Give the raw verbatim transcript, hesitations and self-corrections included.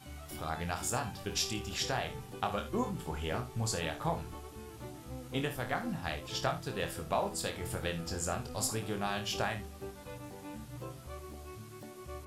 Frage nach Sand wird stetig steigen, aber irgendwoher muss er ja kommen. In der Vergangenheit stammte der für Bauzwecke verwendete Sand aus regionalen Steinen.